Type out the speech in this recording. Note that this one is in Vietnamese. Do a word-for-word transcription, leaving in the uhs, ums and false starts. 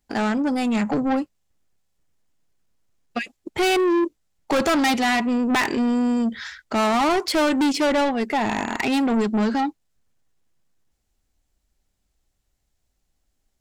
Đáp án vừa nghe nhạc cũng vui. Thế cuối tuần này là bạn có chơi đi chơi đâu với cả anh em đồng nghiệp mới không?